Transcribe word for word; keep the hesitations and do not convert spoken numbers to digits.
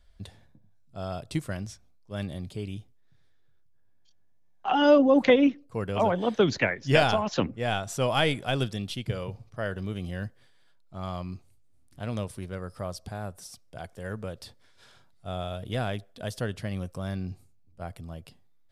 uh, two friends, Glenn and Katie. Oh, okay. Cordoza. Oh, I love those guys. Yeah. That's awesome. Yeah. So I, I lived in Chico prior to moving here. Um, I don't know if we've ever crossed paths back there, but uh, yeah, I, I started training with Glenn back in like